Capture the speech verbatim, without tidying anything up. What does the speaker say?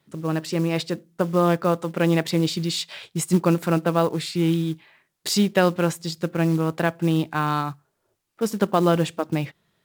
to bylo nepříjemné. A ještě to bylo jako to pro ní nepříjemnější, když ji s tím konfrontoval už její přítel prostě, že to pro ní bylo trapný a prostě to padlo do špatných.